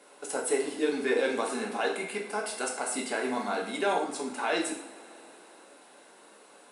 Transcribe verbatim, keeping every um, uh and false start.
dass tatsächlich irgendwer irgendwas in den Wald gekippt hat. Das passiert ja immer mal wieder und zum Teil